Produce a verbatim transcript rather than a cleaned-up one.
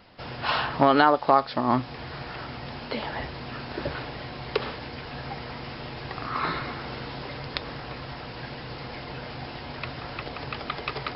Well, now the clock's wrong. Damn it.